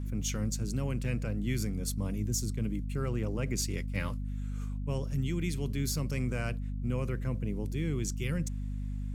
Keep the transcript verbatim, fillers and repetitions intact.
Life Insurance has no intent on using this money. This is going to be purely a legacy account. Well, annuities will do something that no other company will do, is guarantee